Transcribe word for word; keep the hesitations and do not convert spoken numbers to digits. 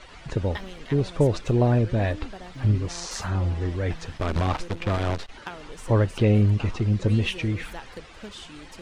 Interval. He was forced to lie abed, and he was soundly rated by Master Child for again getting into mischief.